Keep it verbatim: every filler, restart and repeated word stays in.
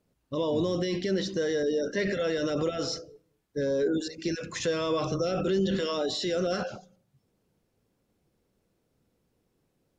Ama ona denken işte ya, ya tekrar yana biraz e, özü kelip kuşayan vaxtıda birinci şey yana